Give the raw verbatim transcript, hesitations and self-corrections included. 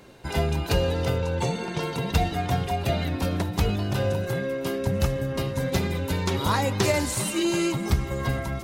I can see